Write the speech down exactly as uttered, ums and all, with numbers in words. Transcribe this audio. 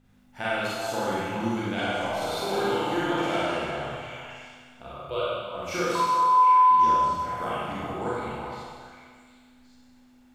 has started moving that process forward very much faster than I. Uh, but I'm sure it's